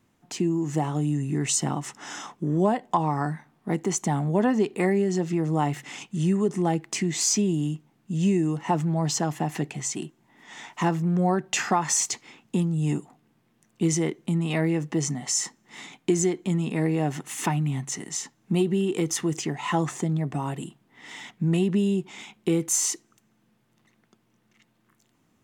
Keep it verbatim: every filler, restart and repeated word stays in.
to value yourself. What are, write this down, what are the areas of your life you would like to see you have more self-efficacy, have more trust in you? Is it in the area of business? Is it in the area of finances? Maybe it's with your health and your body. Maybe it's